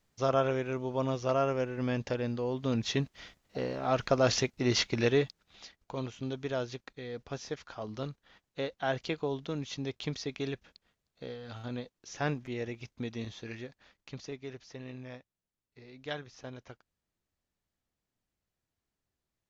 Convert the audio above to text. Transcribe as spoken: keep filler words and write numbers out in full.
zarar verir, bu bana zarar verir mentalinde olduğun için e, arkadaşlık ilişkileri konusunda birazcık e, pasif kaldın. E, erkek olduğun için de kimse gelip e, hani sen bir yere gitmediğin sürece kimse gelip seninle e, gel biz seninle tak